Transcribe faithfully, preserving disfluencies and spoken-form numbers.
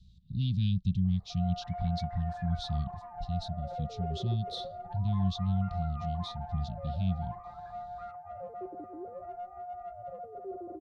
Leave out the direction, which depends upon foresight of possible future results, and there is no intelligence in present behavior.